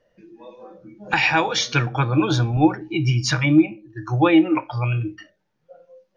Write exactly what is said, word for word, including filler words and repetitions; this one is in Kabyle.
Aḥawac d lqeḍ n uzemmur i d-yettɣimin deg wayen leqḍen medden.